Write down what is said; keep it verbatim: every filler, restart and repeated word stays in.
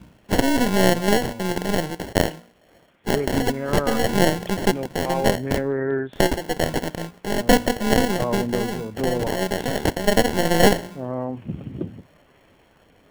No power mirrors, uh, power windows or door locks. Um,